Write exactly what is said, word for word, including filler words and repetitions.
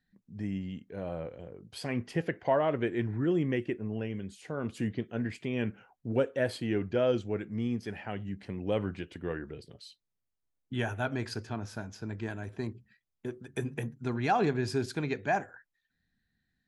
the uh, scientific part out of it and really make it in layman's terms so you can understand what S E O does, what it means, and how you can leverage it to grow your business. Yeah, that makes a ton of sense. And again, I think, it, and, and the reality of it is it's going to get better.